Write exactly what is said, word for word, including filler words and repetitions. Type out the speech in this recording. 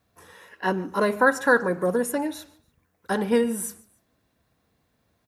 Um, and I first heard my brother sing it, and his